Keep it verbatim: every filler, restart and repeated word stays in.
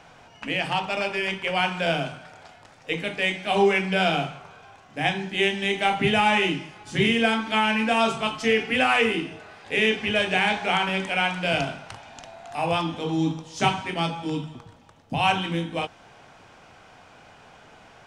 මේ හතර දෙනෙක් එවන්න එකට එක්කහුව වෙන්න දැන් තියෙන එක පිළයි ශ්‍රී ලංකා නිදහස් පක්ෂයේ පිළයි ඒ පිළ ජයග්‍රහණය කරන්න අවංක වූ ශක්තිමත් වූ පාර්ලිමේන්තුවක්